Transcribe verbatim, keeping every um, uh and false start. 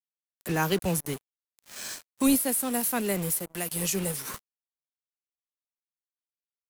La réponse D. Oui, ça sent la fin de l'année, cette blague, je l'avoue.